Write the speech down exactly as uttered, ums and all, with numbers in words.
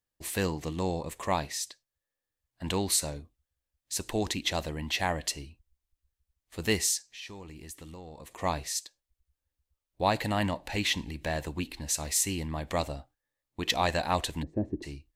fulfill the law of Christ, and also support each other in charity. For this surely is the law of Christ. Why can I not patiently bear the weakness I see in my brother, which either out of necessity